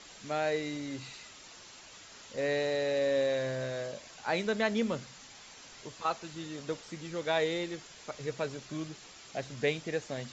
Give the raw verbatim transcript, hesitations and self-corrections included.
Mas é, ainda me anima o fato de, de eu conseguir jogar ele, refazer tudo. Acho bem interessante.